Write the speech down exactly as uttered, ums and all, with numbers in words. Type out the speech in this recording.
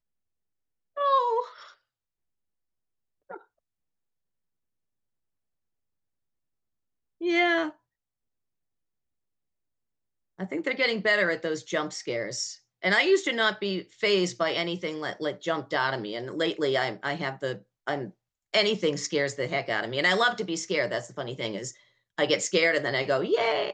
Oh. Yeah. I think they're getting better at those jump scares. And I used to not be fazed by anything that like jumped out of me. And lately I I have the I'm anything scares the heck out of me. And I love to be scared. That's the funny thing is I get scared and then I go, yay.